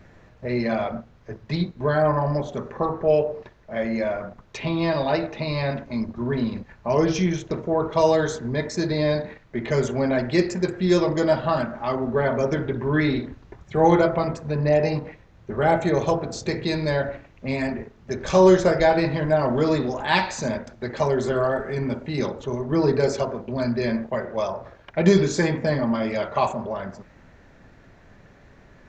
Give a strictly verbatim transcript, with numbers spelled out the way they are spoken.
a, uh, a deep brown, almost a purple, a uh, tan, light tan, and green. I always use the four colors, mix it in, because when I get to the field I'm going to hunt, I will grab other debris, throw it up onto the netting. The raffia will help it stick in there, and the colors I got in here now really will accent the colors there are in the field, so it really does help it blend in quite well. I do the same thing on my uh, coffin blinds.